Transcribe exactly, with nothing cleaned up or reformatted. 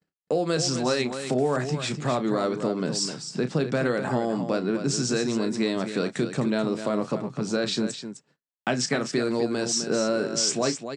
Ole Miss is laying four. I think you should probably ride with Ole Miss. They play better at home, but this is anyone's game. I feel like could come down to the final couple of possessions. I just got a feeling Ole Miss uh, slight